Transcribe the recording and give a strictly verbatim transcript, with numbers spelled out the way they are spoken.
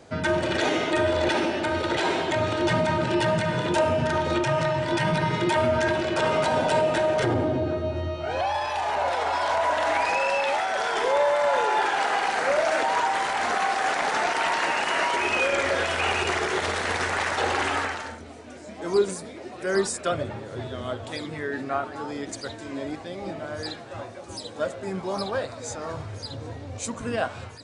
It was very stunning. You know, I came here not really expecting anything, and I left being blown away. So, shukriya.